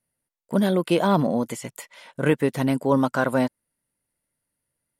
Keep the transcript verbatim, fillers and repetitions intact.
Kun hän luki aamu-uutiset, rypyt hänen kulmakarvojen